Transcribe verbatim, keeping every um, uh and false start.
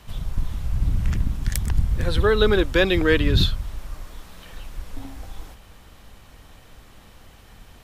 It has a very limited bending radius.